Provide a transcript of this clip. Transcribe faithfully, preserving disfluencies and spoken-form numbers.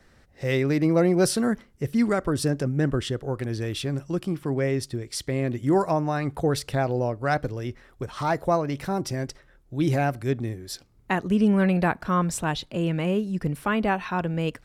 Hey, Leading Learning listener, if you represent a membership organization looking for ways to expand your online course catalog rapidly with high-quality content, we have good news. At leading learning dot com slash A M A, you can find out how to make